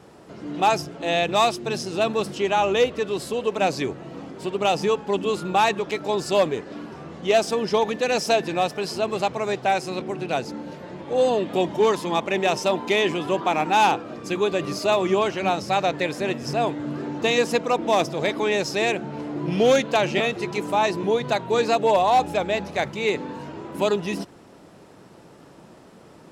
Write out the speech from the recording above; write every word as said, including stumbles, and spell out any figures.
Mas é, nós precisamos tirar leite do sul do Brasil. O sul do Brasil produz mais do que consome. E esse é um jogo interessante, nós precisamos aproveitar essas oportunidades. Um concurso, uma premiação Queijos do Paraná, segunda edição, e hoje lançada a terceira edição, tem esse propósito, reconhecer muita gente que faz muita coisa boa. Obviamente que aqui foram